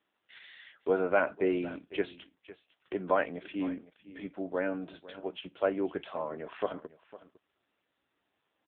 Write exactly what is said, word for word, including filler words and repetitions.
whether that be just just inviting a few people round to watch you play your guitar in your front